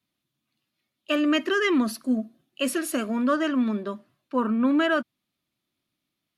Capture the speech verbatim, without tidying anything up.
El metro de Moscú es el segundo del mundo por número